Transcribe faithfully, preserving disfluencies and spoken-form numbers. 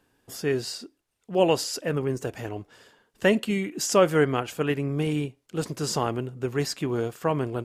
Says Wallace and the Wednesday panel, thank you so very much for letting me listen to Simon, the rescuer from England,